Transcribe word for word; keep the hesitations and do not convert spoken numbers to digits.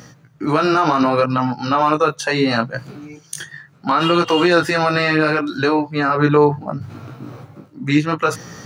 One ना मानो, अगर ना, ना मानो तो अच्छा ही है। यहाँ पे मान लो कि तो भी एलसीएम वन है, अगर लो यहाँ भी लो वन, बीच में प्लस